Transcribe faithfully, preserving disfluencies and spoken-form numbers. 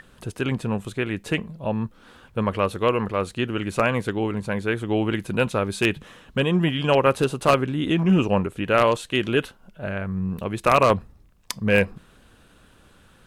tage stilling til nogle forskellige ting om, hvem har klaret sig godt, hvem har klaret sig skidt, hvilke signings er gode, hvilke signings er ikke så gode, hvilke tendenser har vi set. Men inden vi lige når dertil, så tager vi lige en nyhedsrunde, fordi der er også sket lidt. Um, og vi starter med